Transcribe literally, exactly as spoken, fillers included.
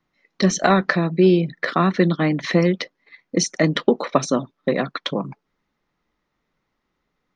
Das A K W Grafenrheinfeld ist ein Druckwasserreaktor.